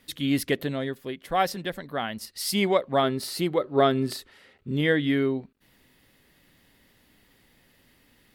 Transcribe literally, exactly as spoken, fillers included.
skis, get to know your fleet, try some different grinds, see what runs, see what runs near you.